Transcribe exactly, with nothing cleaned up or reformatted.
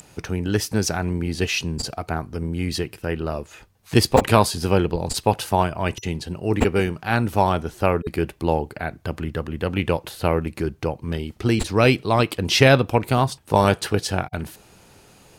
between listeners and musicians about the music they love. This podcast is available on Spotify, iTunes and Audioboom, and via the Thoroughly Good blog at w w w dot thoroughly good dot me. Please rate, like and share the podcast via Twitter and Facebook.